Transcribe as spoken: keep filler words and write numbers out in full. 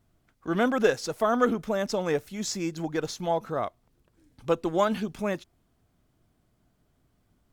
Remember this, a farmer who plants only a few seeds will get a small crop, but the one who plants